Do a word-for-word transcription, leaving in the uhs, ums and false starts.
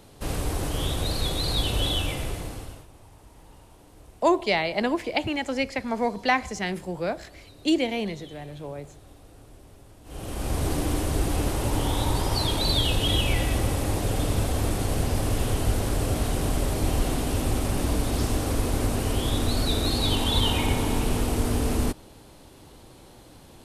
Ook jij. En daar hoef je echt niet net als ik zeg maar voor geplaagd te zijn vroeger. Iedereen is het wel eens ooit.